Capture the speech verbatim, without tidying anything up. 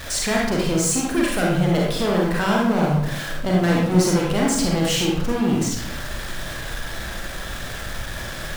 extracted his secret from him at Kirin Conway, and might use it against him if she pleased.